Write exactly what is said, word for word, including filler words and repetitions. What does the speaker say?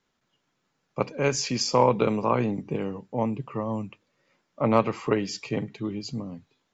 But as he saw them lying there on the ground, another phrase came to his mind.